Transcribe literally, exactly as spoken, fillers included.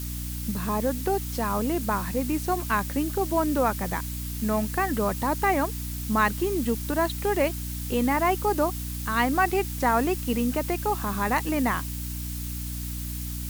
ᱵᱷᱟᱨᱚᱛ ᱫᱚ ᱪᱟᱣᱞᱮ ᱵᱟᱦᱨᱮ ᱫᱤᱥᱚᱢ ᱟᱠᱷᱨᱤᱧ ᱠᱚ ᱵᱚᱱᱫᱚ ᱟᱠᱟᱫᱟ ᱾ ᱱᱚᱝᱠᱟᱱ ᱨᱚᱴᱟᱣ ᱛᱟᱭᱚᱢ ᱢᱟᱨᱠᱤᱱ ᱡᱩᱠᱛᱚᱨᱟᱥᱴᱨᱚ ᱨᱮ ᱮᱱ ᱟᱨ ᱟᱭ ᱠᱚᱫᱚ ᱟᱭᱢᱟ ᱰᱷᱮᱨ ᱪᱟᱣᱞᱮ ᱠᱤᱨᱤᱧ ᱠᱟᱛᱮ ᱠᱚ ᱦᱟᱦᱟᱲᱟᱜ ᱞᱮᱱᱟ ᱾